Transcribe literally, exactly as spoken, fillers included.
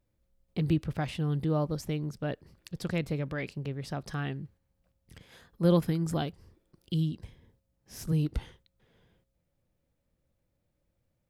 and be professional and do all those things, but it's okay to take a break and give yourself time. Little things like eat, sleep,